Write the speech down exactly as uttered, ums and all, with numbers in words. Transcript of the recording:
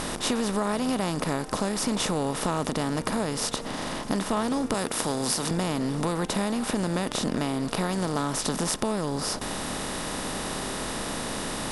She was riding at anchor close inshore farther down the coast, and final boatfuls of men were returning from the merchantman carrying the last of the spoils.